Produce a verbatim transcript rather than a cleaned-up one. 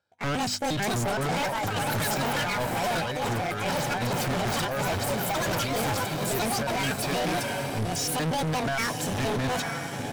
Send them out to people.